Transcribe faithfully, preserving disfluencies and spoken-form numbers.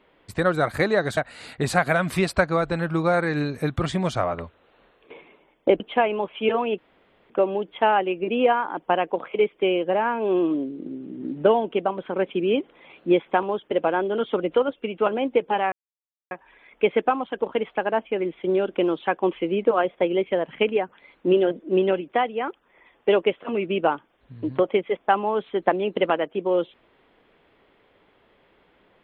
cristianos de Argelia, que es esa gran fiesta que va a tener lugar el, el próximo sábado. Mucha emoción y con mucha alegría para acoger este gran don que vamos a recibir, y estamos preparándonos sobre todo espiritualmente para que sepamos acoger esta gracia del Señor que nos ha concedido a esta iglesia de Argelia minoritaria, pero que está muy viva. Uh-huh. Entonces estamos también preparativos